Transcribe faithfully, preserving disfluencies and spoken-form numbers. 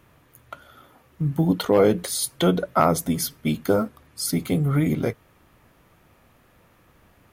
Boothroyd stood as the Speaker, seeking re-election.